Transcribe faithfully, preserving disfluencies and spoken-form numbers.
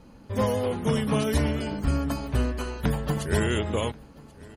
vui mấy